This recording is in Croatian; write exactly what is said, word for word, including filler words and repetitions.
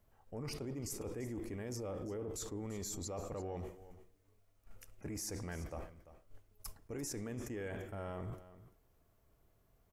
Ono što vidim strategiju Kineza u Europskoj uniji su zapravo tri segmenta. Prvi segment je uh,